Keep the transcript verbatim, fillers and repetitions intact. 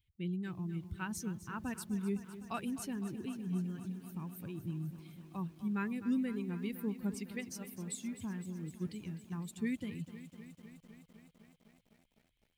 Meldinger om et presset arbejdsmiljø og interne uenigheder i fagforeningen. Og de mange udmeldinger vil få konsekvenser for sygeplejerådet, vurderer Claus Tøgedal.